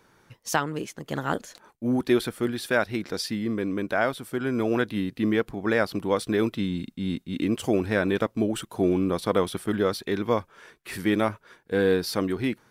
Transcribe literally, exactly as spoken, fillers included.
sagnvæsener generelt? Uh, det er jo selvfølgelig svært helt at sige, men, men der er jo selvfølgelig nogle af de, de mere populære, som du også nævnte i, i, i introen her, netop Mosekonen, og så er der jo selvfølgelig også elverkvinder, øh, som jo helt